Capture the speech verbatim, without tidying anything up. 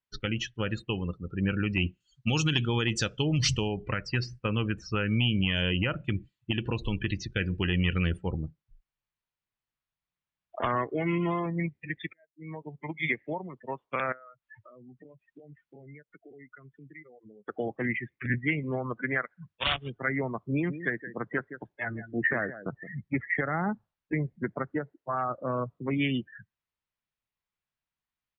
количества арестованных, например, людей. Можно ли говорить о том, что протест становится менее ярким или просто он перетекает в более мирные формы? Он перетекает немного в другие формы, просто вопрос в том, что нет такого концентрированного такого количества людей, но, например, в разных районах Минска эти протесты постоянно случаются. И вчера, в принципе, протест по э, своей